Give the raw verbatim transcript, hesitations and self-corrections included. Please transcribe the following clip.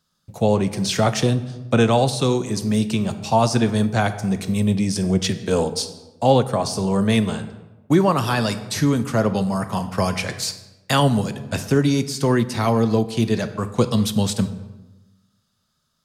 quality construction, but it also is making a positive impact in the communities in which it builds, all across the Lower Mainland. We want to highlight two incredible Marcom projects. Elmwood, a thirty-eight story tower located at Burquitlam's most important